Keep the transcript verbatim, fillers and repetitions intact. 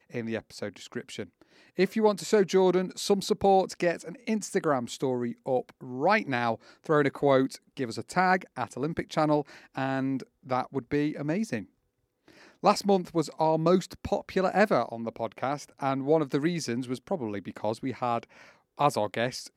in the episode description. If you want to show Jordan some support, get an Instagram story up right now. Throw in a quote, give us a tag at Olympic Channel, and that would be amazing. Last month was our most popular ever on the podcast, and one of the reasons was probably because we had as our guest